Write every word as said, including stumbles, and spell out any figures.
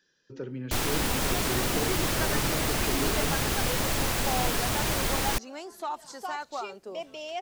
Em soft, soft sai a quanto? Bebê